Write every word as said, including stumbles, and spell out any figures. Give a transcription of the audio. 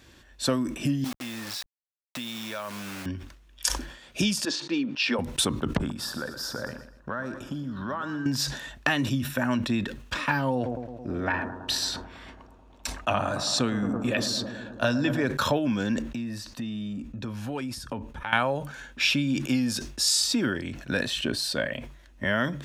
So he is the um, he's the Steve Jobs of the piece, let's say, right? He runs and he founded Powell Labs. Uh, so yes, Olivia Colman is the the voice of Powell. She is Siri, let's just say, you know.